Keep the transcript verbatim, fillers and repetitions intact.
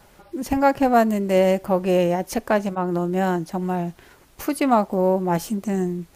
생각해 봤는데 거기에 야채까지 막 넣으면 정말 푸짐하고 맛있는